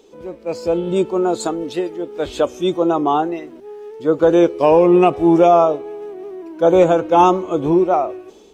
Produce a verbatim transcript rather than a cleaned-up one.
जो तसल्ली को न समझे, जो तशफ़ी को न माने, जो करे कौल न पूरा, करे हर काम अधूरा।